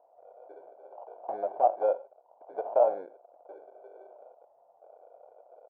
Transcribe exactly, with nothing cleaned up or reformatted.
and the fact that the phone